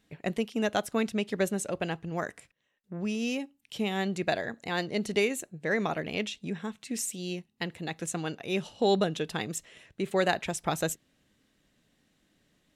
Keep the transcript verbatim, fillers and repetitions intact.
and thinking that that's going to make your business open up and work. We can do better. And in today's very modern age, you have to see and connect with someone a whole bunch of times before that trust process